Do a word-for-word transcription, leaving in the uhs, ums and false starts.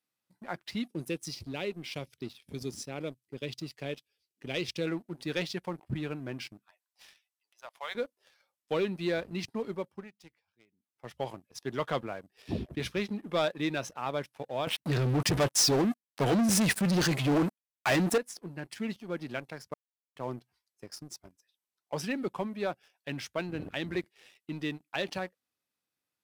aktiv und setzt sich leidenschaftlich für soziale Gerechtigkeit, Gleichstellung und die Rechte von queeren Menschen ein. In dieser Folge wollen wir nicht nur über Politik reden, versprochen, es wird locker bleiben. Wir sprechen über Lenas Arbeit vor Ort, ihre Motivation, warum sie sich für die Region einsetzt und natürlich über die Landtagswahl zweitausendsechsundzwanzig. Außerdem bekommen wir einen spannenden Einblick in den Alltag